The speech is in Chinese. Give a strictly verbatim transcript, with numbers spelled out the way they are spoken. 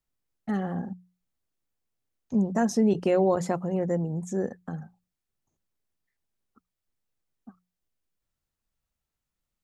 嗯嗯，当时你给我小朋友的名字，嗯。